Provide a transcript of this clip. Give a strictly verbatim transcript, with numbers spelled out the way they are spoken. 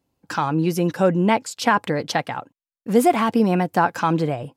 com using code NEXTCHAPTER at checkout. Visit happy mammoth dot com today